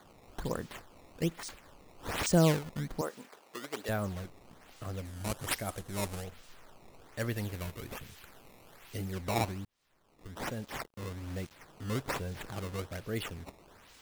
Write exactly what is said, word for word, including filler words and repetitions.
towards. It's so important. Even down, like, on the microscopic level, everything's vibration. In your body, makes sense, or make, make sense out of those vibrations.